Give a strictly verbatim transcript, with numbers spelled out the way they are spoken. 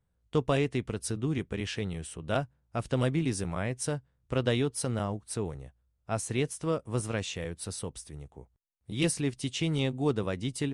то по этой процедуре по решению суда автомобиль изымается, продается на аукционе, а средства возвращаются собственнику. Если в течение года водитель